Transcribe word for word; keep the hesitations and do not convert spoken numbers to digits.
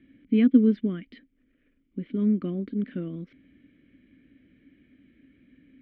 The other was white, with long golden curls.